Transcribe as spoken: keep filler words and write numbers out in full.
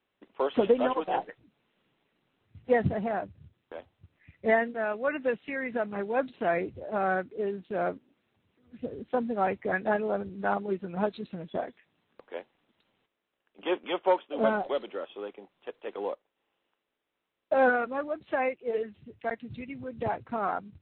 First, so they know about it. Yes, I have. Okay. And uh, one of the series on my website uh, is uh, something like uh, nine eleven Anomalies and the Hutchison Effect. Okay. Give give folks the web, uh, web address so they can t- take a look. Uh, my website is d r judy wood dot com,